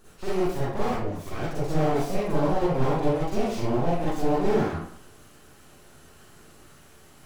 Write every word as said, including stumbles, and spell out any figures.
Please abandon the fact that there are single and non-invitation records for now.